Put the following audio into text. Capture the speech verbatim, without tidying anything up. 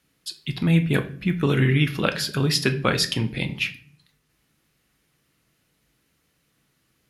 It may be a pupillary reflex elicited by skin pinch.